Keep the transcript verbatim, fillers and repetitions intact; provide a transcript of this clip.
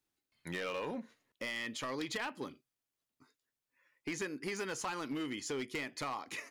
Hello. And Charlie Chaplin. He's in he's in a silent movie, so he can't talk.